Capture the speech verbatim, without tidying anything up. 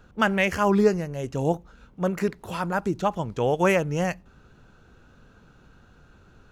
มันไม่เข้าเรื่องยังไงโจ๊กมันคือความรับผิดชอบของโจ๊กเว้ยอันเนี้ย